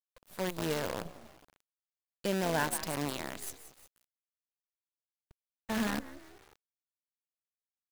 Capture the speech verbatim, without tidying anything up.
for you in the last ten years? Uh-huh.